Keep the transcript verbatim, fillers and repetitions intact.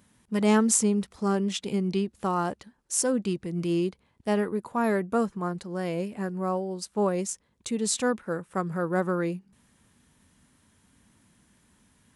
Madame seemed plunged in deep thought, so deep indeed that it required both Montalais and Raoul's voice to disturb her from her reverie.